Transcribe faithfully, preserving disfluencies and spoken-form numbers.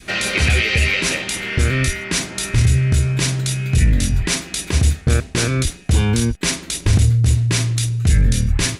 You know you're gonna get there.